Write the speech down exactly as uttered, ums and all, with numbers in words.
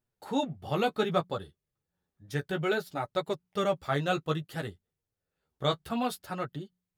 ଖୁବ୍ ଭଲ କରିବା ପରେ ଯେତେବେଳେ ସ୍ନାତକୋତ୍ତର ଫାଇନାଲ ପରୀକ୍ଷାରେ ପ୍ରଥମ ସ୍ଥାନଟି